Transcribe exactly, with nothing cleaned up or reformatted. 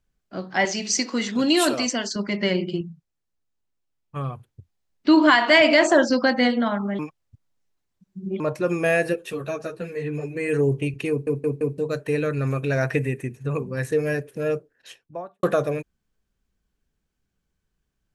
अजीब सी खुशबू नहीं अच्छा। होती सरसों के तेल की? हाँ। तू खाता है क्या सरसों का तेल नॉर्मल? म- मतलब मैं जब छोटा था तो मेरी मम्मी रोटी के ऊपर ऊपर ऊपर का तेल और नमक लगा के देती थी, तो वैसे मैं, मैं बहुत छोटा था।